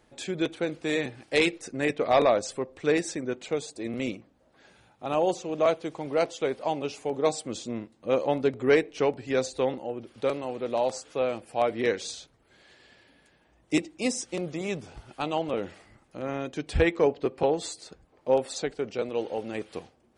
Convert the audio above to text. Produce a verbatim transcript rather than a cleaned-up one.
to the twenty-eight NATO allies for placing the trust in me. And I also would like to congratulate Anders Fogh Rasmussen uh, on the great job he has done over, done over the last uh, five years. It is indeed an honor uh, to take up the post of Secretary General of NATO.